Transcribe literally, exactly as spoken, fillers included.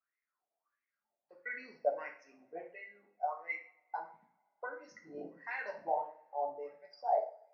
To produce the magazine, Britain uh, made, um, previously had a point on their website.